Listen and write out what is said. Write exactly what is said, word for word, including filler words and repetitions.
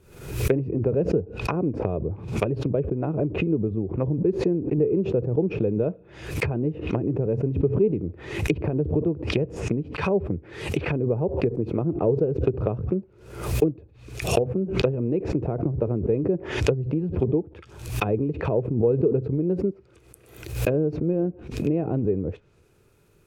Wenn ich Interesse abends habe, weil ich zum Beispiel nach einem Kinobesuch noch ein bisschen in der Innenstadt herumschlender, kann ich mein Interesse nicht befriedigen. Ich kann das Produkt jetzt nicht kaufen. Ich kann überhaupt jetzt nichts machen, außer es betrachten und hoffen, dass ich am nächsten Tag noch daran denke, dass ich dieses Produkt eigentlich kaufen wollte oder zumindest äh, es mir näher ansehen möchte.